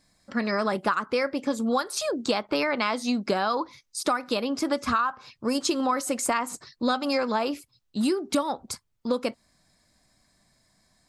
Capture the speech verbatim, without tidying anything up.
entrepreneur like got there, because once you get there and as you go, start getting to the top, reaching more success, loving your life, you don't look at